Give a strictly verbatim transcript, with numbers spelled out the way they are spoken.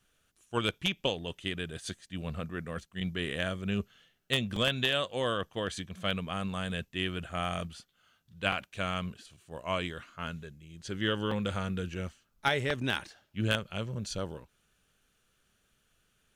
for the people located at sixty-one hundred North Green Bay Avenue in Glendale, or, of course, you can find them online at david hobbs dot com for all your Honda needs. Have you ever owned a Honda, Jeff? I have not. You have? I've owned several.